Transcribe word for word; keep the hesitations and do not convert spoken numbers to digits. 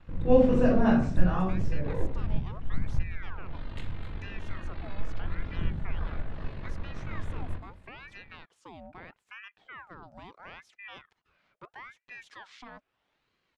Wolf at last, an officer.